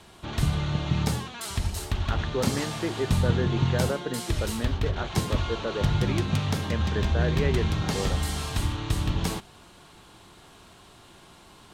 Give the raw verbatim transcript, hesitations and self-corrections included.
Actualmente está dedicada principalmente a su faceta de actriz, empresaria y animadora.